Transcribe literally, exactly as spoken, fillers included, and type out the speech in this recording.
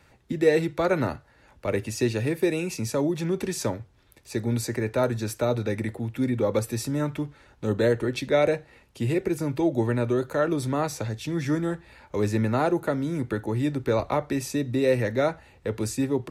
I D R Paraná, para que seja referência em saúde e nutrição. Segundo o secretário de Estado da Agricultura e do Abastecimento, Norberto Ortigara, que representou o governador Carlos Massa Ratinho Júnior, ao examinar o caminho percorrido pela A P C B R H, é possível